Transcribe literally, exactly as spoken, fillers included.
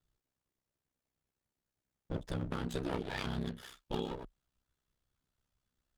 Tabii tabii bence de öyle yani. O